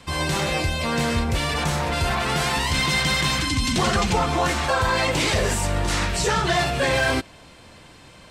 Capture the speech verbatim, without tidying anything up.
one oh four point five is Chum F M.